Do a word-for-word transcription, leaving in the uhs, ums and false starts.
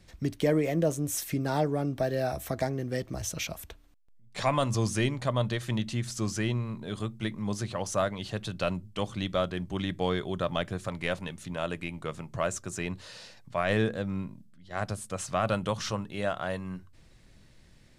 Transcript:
mit Gary Andersons Finalrun bei der vergangenen Weltmeisterschaft. Kann man so sehen, kann man definitiv so sehen. Rückblickend muss ich auch sagen, ich hätte dann doch lieber den Bully Boy oder Michael van Gerwen im Finale gegen Gervin Price gesehen, weil, ähm, ja, das, das war dann doch schon eher ein,